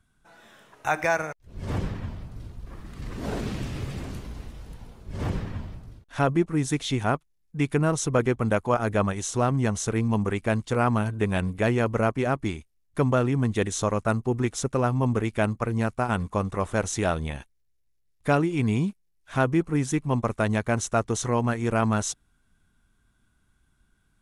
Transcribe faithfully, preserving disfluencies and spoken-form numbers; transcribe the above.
agar Habib Rizik Syihab, dikenal sebagai pendakwa agama Islam yang sering memberikan ceramah dengan gaya berapi-api, kembali menjadi sorotan publik setelah memberikan pernyataan kontroversialnya. Kali ini, Habib Rizik mempertanyakan status Rhoma Irama